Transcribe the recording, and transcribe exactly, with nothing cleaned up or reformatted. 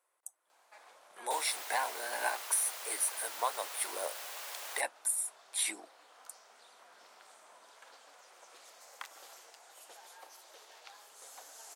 Motion parallax is a monocular depth tube.